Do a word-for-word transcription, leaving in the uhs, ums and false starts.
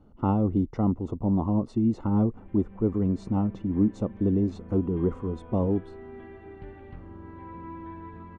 How he tramples upon the heartsease, how, with quivering snout, he roots up lilies' odoriferous bulbs.